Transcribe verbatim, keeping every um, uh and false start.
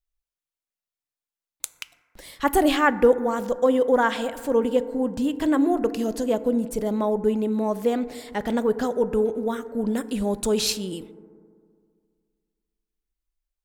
Hatari handu watho uyu urahe bururi gikundi kana mundu kihoto gia kunyitirira maundu-ini mothe kana gwika undu wa kuna ihoto ici.